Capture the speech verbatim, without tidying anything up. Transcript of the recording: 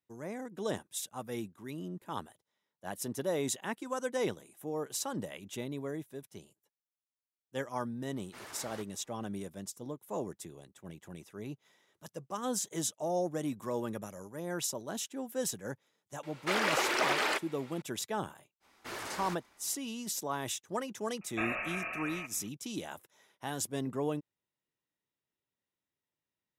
Rare glimpse of a green comet. That's in today's AccuWeather Daily for Sunday, January fifteenth. There are many exciting astronomy events to look forward to in twenty twenty-three, but the buzz is already growing about a rare celestial visitor that will bring a spark to the winter sky. Comet C twenty twenty-two E three Z T F has been growing